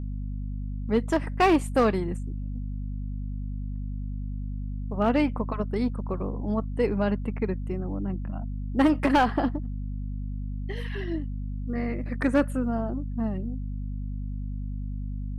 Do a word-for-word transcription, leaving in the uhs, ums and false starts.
めっちゃ深いストーリーですね。悪い心といい心を持って生まれてくるっていうのもなんか、なんかね、複雑な、はい。